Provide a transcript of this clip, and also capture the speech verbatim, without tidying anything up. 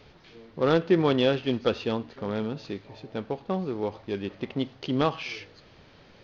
Voilà un témoignage d'une patiente quand même, hein. C'est important de voir qu'il y a des techniques qui marchent.